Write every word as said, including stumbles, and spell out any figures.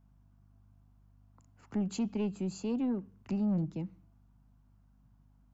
включи третью серию клиники